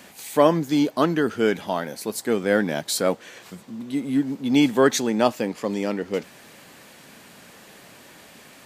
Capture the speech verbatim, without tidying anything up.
from the underhood harness. Let's go there next. So you, you, you need virtually nothing from the underhood.